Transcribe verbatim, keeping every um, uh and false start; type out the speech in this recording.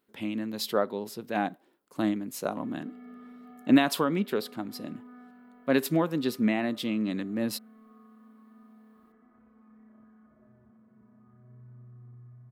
pain and the struggles of that claim and settlement. And that's where Amitros comes in. But it's more than just managing and administering.